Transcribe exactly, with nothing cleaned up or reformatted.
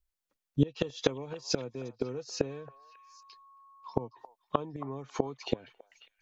یک اشتباه ساده، درسته؟ خب، آن بیمار فوت کرد.